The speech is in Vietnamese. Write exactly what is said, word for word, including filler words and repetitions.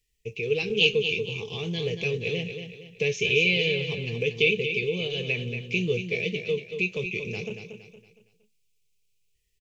kiểu lắng nghe câu chuyện của họ, nên là tao nghĩ là tao sẽ học ngành báo chí để kiểu ờ, làm cái người kể những câu cái câu chuyện đó đó.